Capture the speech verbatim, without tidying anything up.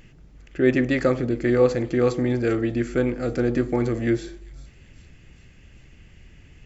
Creativity comes with the chaos and chaos means there will be different alternative points of views